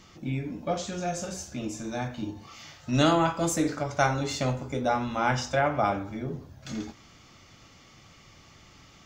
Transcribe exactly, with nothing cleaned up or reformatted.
E eu gosto de usar essas pinças aqui. Não aconselho cortar no chão porque dá mais trabalho, viu?